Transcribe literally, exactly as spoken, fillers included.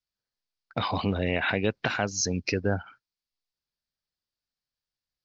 والله حاجات تحزن كده.